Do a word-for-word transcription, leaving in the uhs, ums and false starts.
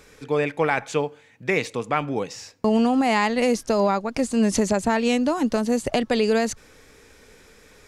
del colapso de estos bambúes. Un humedal, esto, agua que se está saliendo, entonces el peligro es